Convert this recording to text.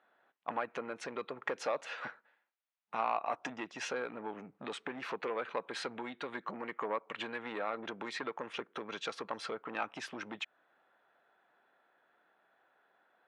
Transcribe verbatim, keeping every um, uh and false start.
a mají tendenci jim do toho kecat a, a ty děti se, nebo dospělí fotelové chlapi se bojí to vykomunikovat, protože neví jak, protože bojí si do konfliktu, protože často tam jsou jako nějaký služby.